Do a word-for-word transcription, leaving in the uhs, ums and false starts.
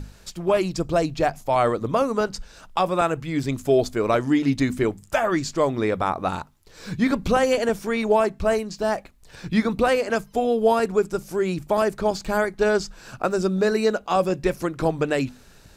way to play Jetfire at the moment other than abusing Force Field. I really do feel very strongly about that. You can play it in a free wide Plains deck. You can play it in a four wide with the free five cost characters, and there's a million other different combinations.